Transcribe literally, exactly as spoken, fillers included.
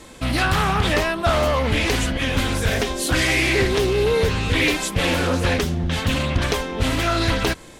Young and old, beach music, sweet beach music.